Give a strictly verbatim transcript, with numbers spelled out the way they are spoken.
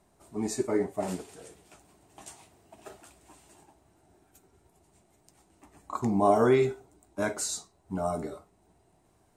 Let me see if I can find the pig. Kumari X Naga.